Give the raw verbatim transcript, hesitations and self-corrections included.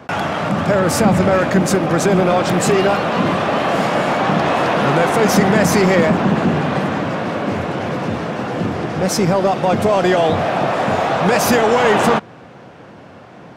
A pair of South Americans in Brazil and Argentina. And they're facing Messi here. Messi held up by Guardiola. Messi away from...